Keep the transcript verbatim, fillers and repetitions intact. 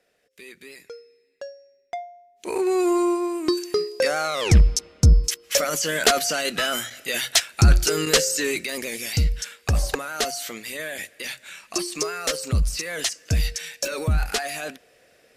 Baby. Ooh, yo. Frowns turn upside down, yeah. Optimistic, gang, gang, gang. All smiles from here, yeah. All smiles, no tears, ay. Look what I have.